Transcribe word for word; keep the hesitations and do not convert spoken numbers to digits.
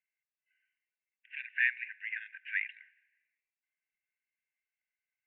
for the family of Breonna Taylor.